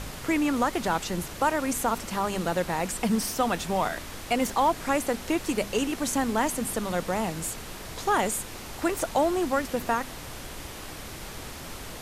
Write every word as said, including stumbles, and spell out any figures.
premium luggage options, buttery soft Italian leather bags, and so much more. And is all priced at fifty to eighty percent less than similar brands. Plus, Quince only works with fact